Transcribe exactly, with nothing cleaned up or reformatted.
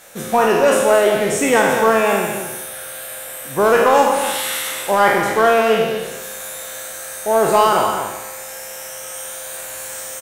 Pointed this way, you can see I'm spraying vertical, or I can spray horizontal.